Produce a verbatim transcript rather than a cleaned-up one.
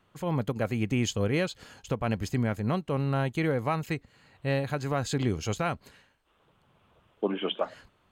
με τον καθηγητή Ιστορίας στο Πανεπιστήμιο Αθηνών, τον κύριο Ευάνθη ε, Χατζηβασιλείου. Σωστά? Πολύ σωστά.